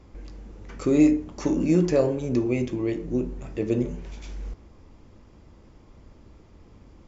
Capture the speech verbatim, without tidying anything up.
Could YOU Could YOU Tell Me The Way to Redwood Avenue